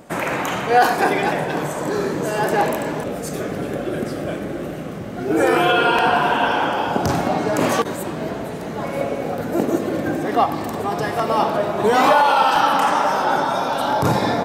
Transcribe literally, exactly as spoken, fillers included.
谁搞？往这一看到。